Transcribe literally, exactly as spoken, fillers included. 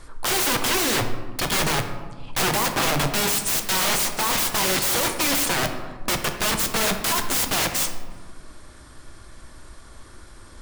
Chris and Annie, together, and that are the best stars that are so fiercer that the birds were top specs.